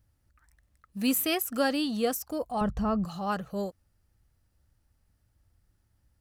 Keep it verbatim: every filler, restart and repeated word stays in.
विशेष गरी यसको अर्थ घर हो।